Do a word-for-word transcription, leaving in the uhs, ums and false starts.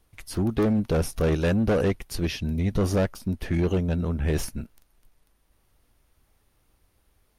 Zudem das Dreiländereck zwischen Niedersachsen, Thüringen und Hessen.